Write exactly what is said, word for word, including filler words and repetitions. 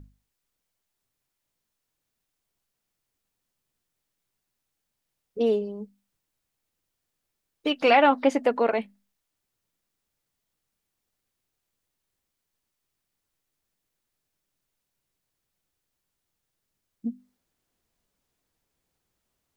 Y sí, claro, ¿qué se te ocurre?